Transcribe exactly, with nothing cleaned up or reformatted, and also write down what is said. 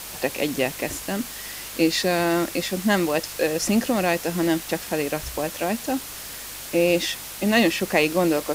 egyel kezdtem, és, és ott nem volt szinkron rajta, hanem csak felirat volt rajta, és én nagyon sokáig gondolkodtam